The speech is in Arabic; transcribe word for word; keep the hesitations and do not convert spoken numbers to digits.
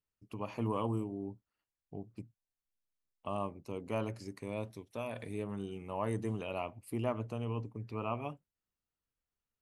بتبقى حلوة قوي و... وبت... اه بترجع لك ذكريات وبتاع. هي من النوعية دي من الألعاب. في لعبة تانية برضه كنت بلعبها،